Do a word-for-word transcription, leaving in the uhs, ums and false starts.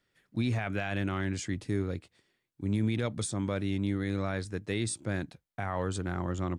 we have that in our industry too. Like when you meet up with somebody and you realize that they spent hours and hours on a